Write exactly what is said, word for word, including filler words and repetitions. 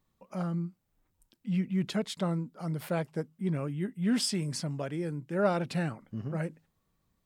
Um, you you touched on on the fact that, you know, you're, you're seeing somebody and they're out of town, mm-hmm. right?